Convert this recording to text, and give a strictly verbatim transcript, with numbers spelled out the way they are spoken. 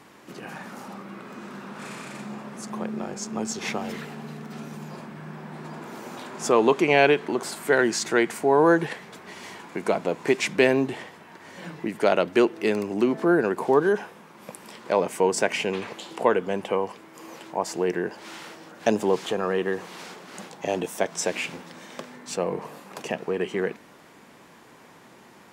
Yeah, it's quite nice, nice and shiny. So looking at it, looks very straightforward. We've got the pitch bend, we've got a built-in looper and recorder, L F O section, portamento, oscillator, envelope generator, and effect section. So can't wait to hear it.